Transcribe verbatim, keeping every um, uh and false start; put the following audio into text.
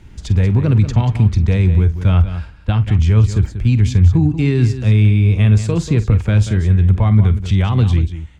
Today, we're going to be talking today with uh, Doctor Joseph Peterson, who is a, an associate professor in the Department of Geology